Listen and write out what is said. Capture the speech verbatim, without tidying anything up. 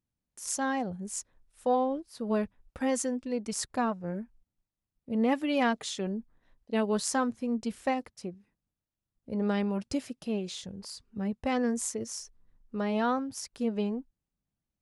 silence, faults were presently discovered. In every action there was something defective. In my mortifications, my penances, my almsgiving,